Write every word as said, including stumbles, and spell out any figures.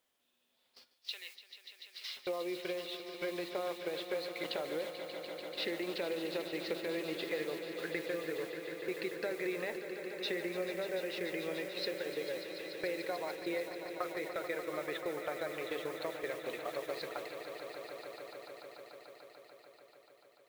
तो अभी fresh friend इसका फ्रेश फ्रेश की चालू है, शेडिंग चालू है, जैसे आप देख सकते हैं नीचे देखो डिफरेंस देखो ये कितना ग्रीन है शेडिंग होने का, अरे शेडिंग होने से पहले का पैर का बाकी है और फेस का क्या, तो मैं इसको उठाकर नीचे छोड़ता हूँ फिर आपको दिखाता हूँ कैसे खाते हैं।